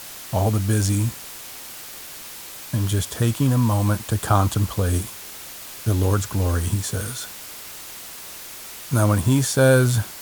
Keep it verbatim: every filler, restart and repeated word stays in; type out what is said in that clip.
all the busy, and just taking a moment to contemplate the Lord's glory, he says. Now, when he says